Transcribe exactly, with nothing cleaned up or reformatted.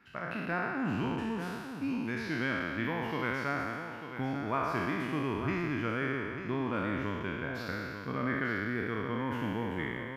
Juntos, investimento. E vamos conversar com o arcebispo do Rio de Janeiro, Dona João Tempesta. Dona, que alegria tê-lo conosco. Um bom dia.